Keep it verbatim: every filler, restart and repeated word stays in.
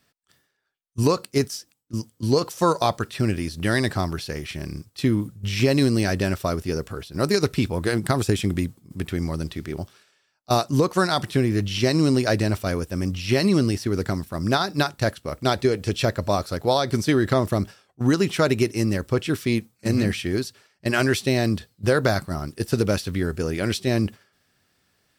Look, it's look for opportunities during a conversation to genuinely identify with the other person or the other people. A conversation can be between more than two people. Uh, look for an opportunity to genuinely identify with them and genuinely see where they're coming from. Not, not textbook, not do it to check a box. Like, well, I can see where you're coming from. Really try to get in there, put your feet in mm-hmm. their shoes and understand their background. It's to the best of your ability. Understand